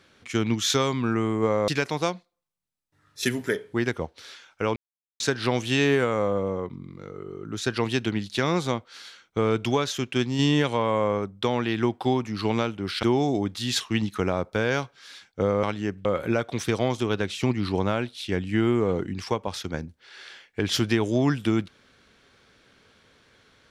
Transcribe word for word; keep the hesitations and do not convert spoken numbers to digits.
Que nous sommes le... Euh... Qui de l'attentat ? S'il vous plaît. Oui, d'accord. Alors, le sept janvier, euh, le sept janvier deux mille quinze euh, doit se tenir euh, dans les locaux du journal de Château, au dix rue Nicolas Appert, euh, la conférence de rédaction du journal qui a lieu euh, une fois par semaine. Elle se déroule de